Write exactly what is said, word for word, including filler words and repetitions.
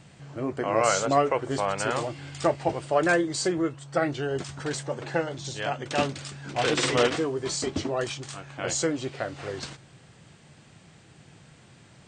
A little bit All more right, smoke with this particular now. one. Got a proper fire. Now you can see with Danger Crisp, got the curtains just yeah. about to go. I just need to deal with this situation okay. as soon as you can, please.